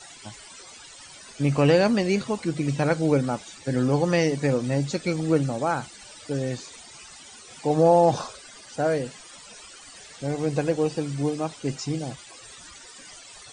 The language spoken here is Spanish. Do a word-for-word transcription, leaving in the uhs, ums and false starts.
Mi colega me dijo que utilizara Google Maps, pero luego me, pero me ha dicho que Google no va. Entonces, ¿cómo? ¿Sabes? Tengo que preguntarle cuál es el Google Maps de China.